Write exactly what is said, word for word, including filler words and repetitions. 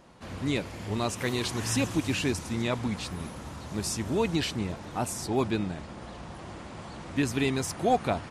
Нет, у нас, конечно, все путешествия необычные, но сегодняшнее особенное. Без время скока